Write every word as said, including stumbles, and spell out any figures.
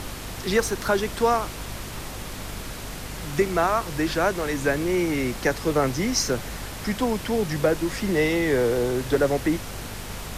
Je veux dire, cette trajectoire démarre déjà dans les années quatre-vingt-dix, plutôt autour du bas Dauphiné, euh, de l'avant-pays